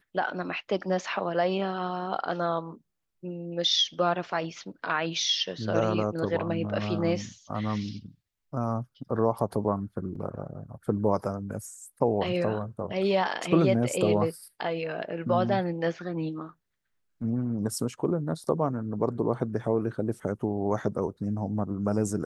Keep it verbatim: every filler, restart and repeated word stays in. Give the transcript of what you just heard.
لا، انا محتاج ناس حواليا. انا م- مش بعرف اعيش اعيش لا سوري لا من غير طبعا، ما يبقى في أنا ناس. أنا آه الراحة طبعا في ال- في البعد عن الناس، طبعا ايوه، طبعا طبعا. هي مش كل هي الناس طبعا. اتقالت. ايوه، البعد مم. عن الناس غنيمة. مم. بس مش كل الناس طبعا، إن برضو الواحد بيحاول يخلي في حياته واحد أو اتنين هم الملاذ